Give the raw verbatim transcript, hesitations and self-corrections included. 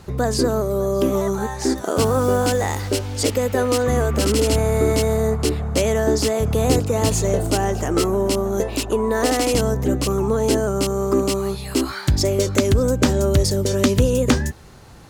Pasó, hola, sé que estamos lejos también, pero sé que te hace falta amor y no hay otro como yo. Sé que te gustan los besos prohibidos,